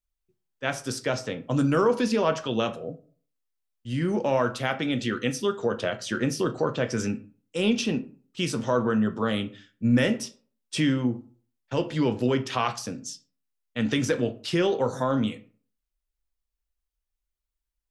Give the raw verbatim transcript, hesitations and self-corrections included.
That's disgusting. On the neurophysiological level, you are tapping into your insular cortex. Your insular cortex is an ancient piece of hardware in your brain meant to help you avoid toxins and things that will kill or harm you.